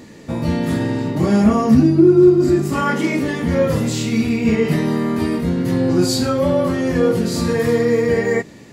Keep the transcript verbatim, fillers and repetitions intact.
When I lose, it's like you negotiate the story of the same.